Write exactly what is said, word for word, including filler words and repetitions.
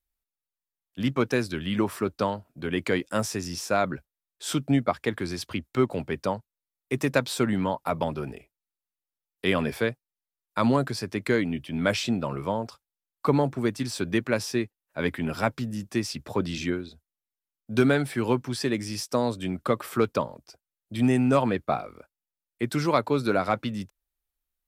L'hypothèse de l'îlot flottant, de l'écueil insaisissable, soutenue par quelques esprits peu compétents, était absolument abandonnée. Et en effet, à moins que cet écueil n'eût une machine dans le ventre, comment pouvait-il se déplacer avec une rapidité si prodigieuse? De même fut repoussée l'existence d'une coque flottante, d'une énorme épave, et toujours à cause de la rapidité